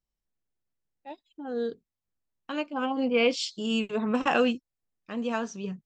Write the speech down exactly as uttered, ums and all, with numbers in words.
احنا ال- انا كمان دي عشقي، بحبها قوي، عندي هوس بيها.